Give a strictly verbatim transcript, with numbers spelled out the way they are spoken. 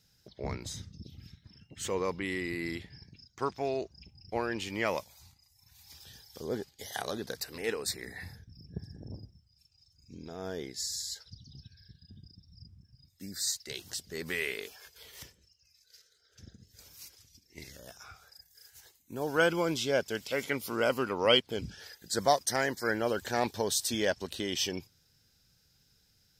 ones. So they'll be purple, orange, and yellow. But look at, yeah, look at the tomatoes here. Nice. Beef steaks, baby. Yeah. No red ones yet. They're taking forever to ripen. It's about time for another compost tea application.